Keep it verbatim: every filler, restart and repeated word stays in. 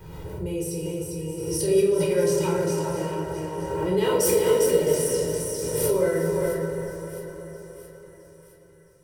Macy. So you will hear us talk about that. And now it's an exodus for